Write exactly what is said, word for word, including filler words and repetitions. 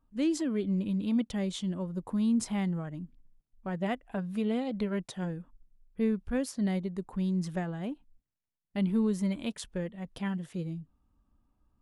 These are written in imitation of the Queen's handwriting, by that of Villers de Rétaux, who personated the Queen's valet, and who was an expert at counterfeiting.